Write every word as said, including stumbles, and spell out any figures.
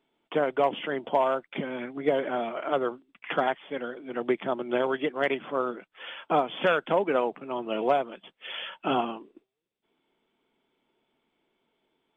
uh, Gulfstream Park. Uh, we got uh, other tracks that are that are becoming there. We're getting ready for uh, Saratoga to open on the eleventh. Um,